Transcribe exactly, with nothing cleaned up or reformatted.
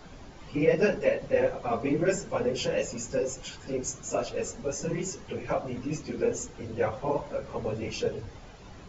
He added that there are various financial assistance schemes such as bursaries to help needy students in their hall accommodation.